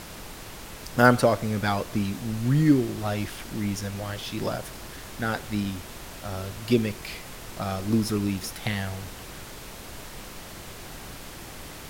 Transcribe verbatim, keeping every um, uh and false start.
I'm talking about the real life reason why she left, not the uh, gimmick uh, loser leaves town.